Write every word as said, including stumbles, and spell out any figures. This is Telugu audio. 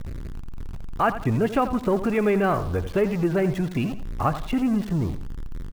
ఆ చిన్న షాపు సౌకర్యమైన వెబ్సైట్ డిజైన్ చూసి ఆశ్చర్యమేసింది.